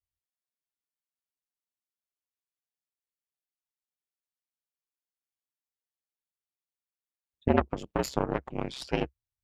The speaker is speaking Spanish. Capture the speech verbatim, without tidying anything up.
Sí, por supuesto, hablar con usted.